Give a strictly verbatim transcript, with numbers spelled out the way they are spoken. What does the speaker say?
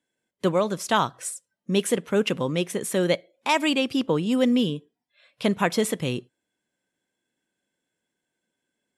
The world of stocks makes it approachable, makes it so that everyday people, you and me, can participate.